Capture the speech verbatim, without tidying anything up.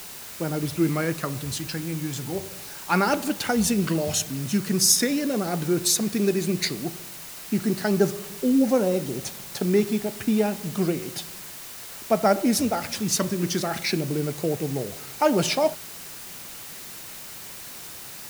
when I was doing my accountancy training years ago. An advertising gloss means you can say in an advert something that isn't true. You can kind of over-egg it to make it appear great. But that isn't actually something which is actionable in a court of law. I was shocked.